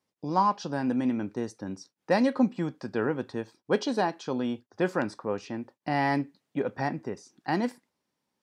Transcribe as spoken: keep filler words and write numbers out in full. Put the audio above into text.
larger than the minimum distance. Then you compute the derivative, which is actually the difference quotient, and you append this. And if